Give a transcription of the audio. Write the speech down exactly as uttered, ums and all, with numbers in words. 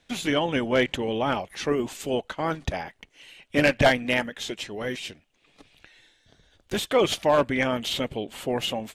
This is the only way to allow true full contact in a dynamic situation. This goes far beyond simple force on